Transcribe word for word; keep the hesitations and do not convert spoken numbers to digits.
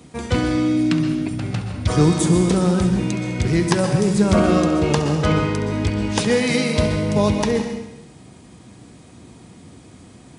জোছনায় ভেজা ভেজা সেই পথে